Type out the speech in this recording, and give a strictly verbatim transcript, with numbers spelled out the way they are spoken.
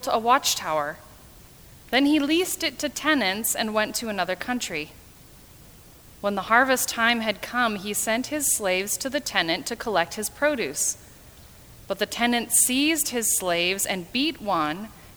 a watchtower. Then he leased it to tenants and went to another country. When the harvest time had come, he sent his slaves to the tenant to collect his produce. But the tenant seized his slaves and beat one